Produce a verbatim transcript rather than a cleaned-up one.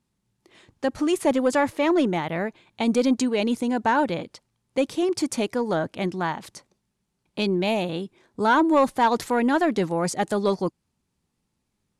The police said it was our family matter and didn't do anything about it. They came to take a look and left. In May, Lam Wolf filed for another divorce at the local